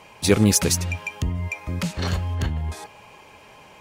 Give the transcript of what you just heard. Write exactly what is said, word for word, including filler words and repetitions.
зернистость